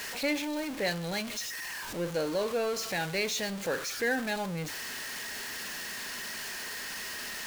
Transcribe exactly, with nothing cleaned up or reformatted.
occasionally been linked with the Logos Foundation for Experimental Music.